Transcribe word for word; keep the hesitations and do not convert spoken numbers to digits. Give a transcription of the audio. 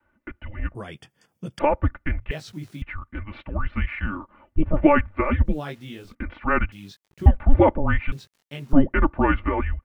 doing it right. The topic and guests we feature and the stories they share will provide valuable ideas and strategies to improve operations and grow enterprise value